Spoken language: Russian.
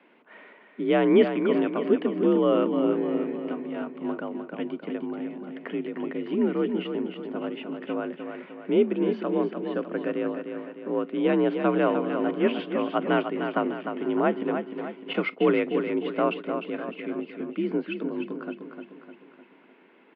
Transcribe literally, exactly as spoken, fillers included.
Я несколько у меня попыток было, там я помогал родителям моим, открыли магазины розничные, мы с товарищем открывали, мебельный салон, там все прогорело. Вот, и я не оставлял надежды, что однажды я стану предпринимателем. Еще в школе я где-то мечтал, что я хочу иметь свой бизнес, чтобы он был как